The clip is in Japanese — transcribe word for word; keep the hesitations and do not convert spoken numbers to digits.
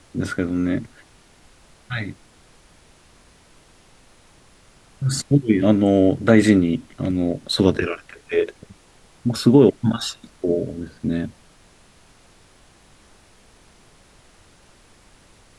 ですけどね。はい。すごい、あの、大事に、あの、育てられてて、もうすごいおとなしい子ですね。